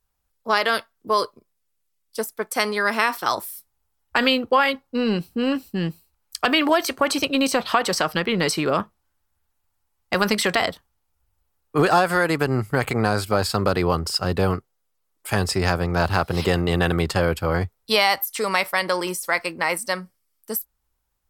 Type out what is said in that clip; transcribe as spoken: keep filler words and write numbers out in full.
Why don't, well, just pretend you're a half-elf. I mean, why? Mm-hmm. I mean, why do, why do you think you need to hide yourself? Nobody knows who you are. Everyone thinks you're dead. I've already been recognized by somebody once. I don't fancy having that happen again in enemy territory. Yeah, it's true. My friend Elise recognized him. This